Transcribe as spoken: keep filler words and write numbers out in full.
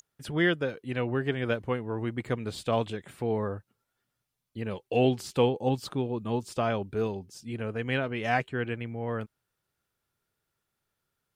It's weird that, you know, we're getting to that point where we become nostalgic for, you know, old sto- old school and old style builds. You know, they may not be accurate anymore.